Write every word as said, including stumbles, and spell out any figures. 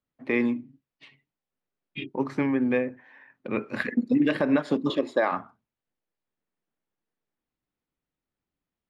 تاني. اقسم بالله. ر- التدريب ده خد نفسه اتناشر ساعه.